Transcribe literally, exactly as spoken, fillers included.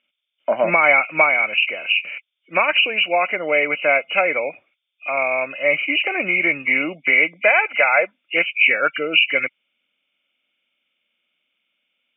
Uh-huh. My my honest guess. Moxley's walking away with that title, um, and he's going to need a new big bad guy if Jericho's going to.